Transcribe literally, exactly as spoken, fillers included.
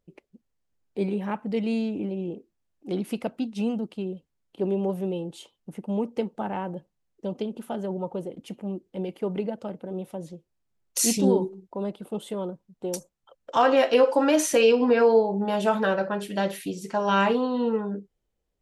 Ele rápido, ele, ele, ele fica pedindo que, que eu me movimente. Eu fico muito tempo parada. Então, eu tenho que fazer alguma coisa. Tipo, é meio que obrigatório para mim fazer. E tu, Sim. como é que funciona o teu? Olha, eu comecei o meu minha jornada com atividade física lá em